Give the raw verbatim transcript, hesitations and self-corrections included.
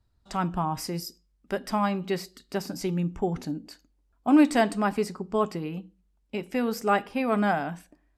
Time passes, but time just doesn't seem important. On return to my physical body, it feels like here on earth,